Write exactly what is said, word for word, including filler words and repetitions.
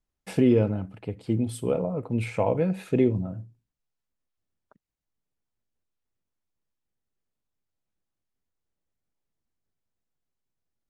Fria, né? Porque aqui no sul, ela, quando chove, é frio, né?